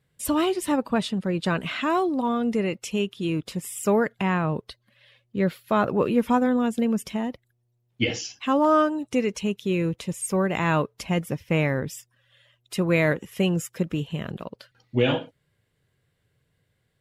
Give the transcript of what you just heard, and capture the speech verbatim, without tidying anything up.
So I just have a question for you, John. How long did it take you to sort out your father? Well, your father-in-law's name was Ted? Yes. How long did it take you to sort out Ted's affairs to where things could be handled? Well,